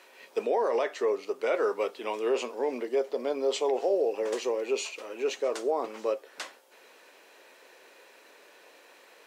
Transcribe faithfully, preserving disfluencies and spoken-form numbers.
The more electrodes, the better, but you know there isn't room to get them in this little hole here, so I just I just got one. But